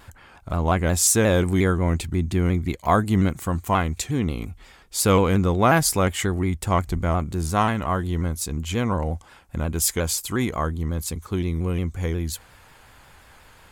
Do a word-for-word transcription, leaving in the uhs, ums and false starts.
Uh, like I said, we are going to be doing the argument from fine-tuning. So in the last lecture, we talked about design arguments in general, and I discussed three arguments, including William Paley's